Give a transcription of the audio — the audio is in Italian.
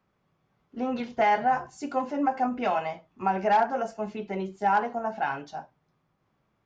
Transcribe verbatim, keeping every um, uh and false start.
L'Inghilterra si conferma campione, malgrado la sconfitta iniziale con la Francia.